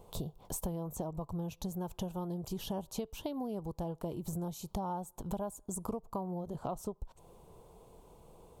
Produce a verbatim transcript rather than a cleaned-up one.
lekki. Stojący obok mężczyzna w czerwonym t-shircie przejmuje butelkę i wznosi toast wraz z grupką młodych osób.